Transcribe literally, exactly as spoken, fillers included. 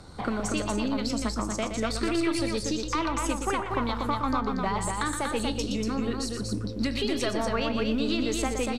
a commencé en mille neuf cent cinquante-sept lorsque l'Union soviétique a lancé pour la première fois en orbite basse un satellite du nom de Sputnik. Depuis, nous avons envoyé des milliers de satellites